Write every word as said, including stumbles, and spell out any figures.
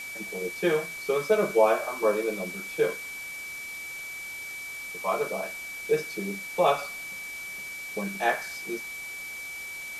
and twenty-two. So instead of y, I'm writing the number two. Divided by this two plus, when x is